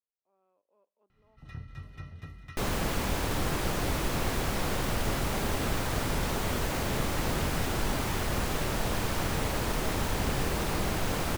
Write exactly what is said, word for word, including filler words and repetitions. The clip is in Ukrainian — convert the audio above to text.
одного.